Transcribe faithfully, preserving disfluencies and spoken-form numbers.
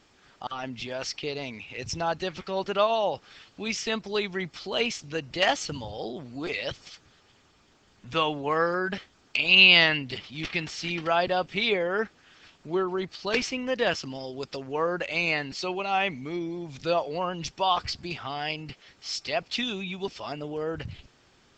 I'm just kidding. It's not difficult at all. We simply replace the decimal with the word and. You can see right up here, we're replacing the decimal with the word and. So when I move the orange box behind step two, you will find the word